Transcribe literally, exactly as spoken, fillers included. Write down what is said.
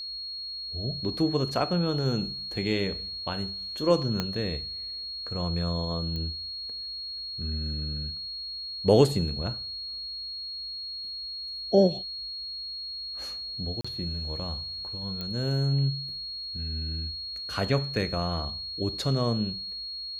어? 노트북보다 작으면은 되게 많이 줄어드는데, 그러면, 음, 먹을 수 있는 거야? 어, 먹을 수 있는 거라. 그러면은, 음, 가격대가 오천 원